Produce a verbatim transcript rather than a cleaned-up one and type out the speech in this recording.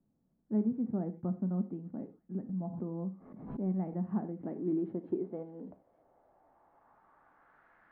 like this is for like personal things like like motto, then like the heart is like relationships and